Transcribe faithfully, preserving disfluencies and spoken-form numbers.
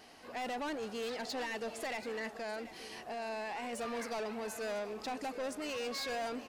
Erre van igény, a családok szeretnének ehhez a mozgalomhoz csatlakozni, és